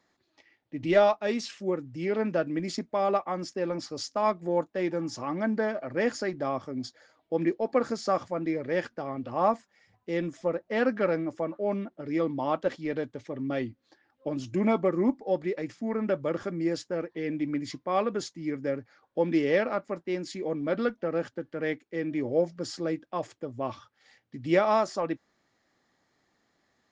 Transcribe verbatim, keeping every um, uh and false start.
Die D A eis voortdurend dat munisipale aanstellings gestaak word tydens hangende regsuitdagings om die oppergesag van die reg te handhaaf en verergering van onreëlmatighede te vermy. Ons doen 'n beroep op die uitvoerende burgemeester en die munisipale bestuurder om die heradvertensie onmiddellik terug te trek en die hofbesluit af te wag. Die D A sal die